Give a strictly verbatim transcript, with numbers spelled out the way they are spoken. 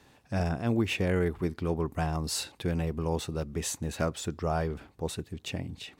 Uh, and we share it with global brands to enable also that business helps to drive positive change.